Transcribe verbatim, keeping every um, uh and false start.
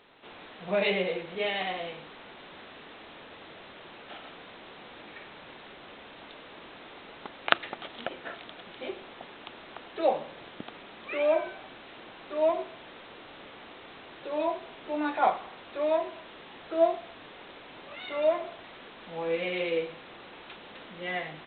Oui, bien. Ici. Tourne. Tourne. Tourne. Tourne. Tourne encore. Tourne. Tourne. Tourne. Oui. Bien.